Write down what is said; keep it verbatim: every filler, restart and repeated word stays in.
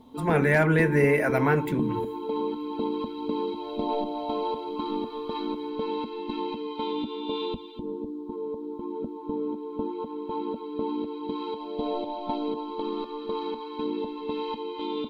Es maleable de adamantium.